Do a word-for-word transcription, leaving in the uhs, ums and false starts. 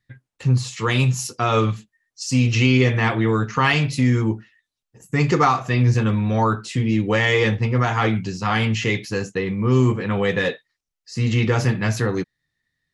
constraints of C G, and that we were trying to think about things in a more two D way and think about how you design shapes as they move in a way that C G doesn't necessarily